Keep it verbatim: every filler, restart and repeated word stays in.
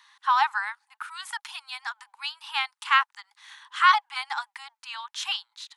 However, the crew's opinion of the Green Hand captain had been a good deal changed.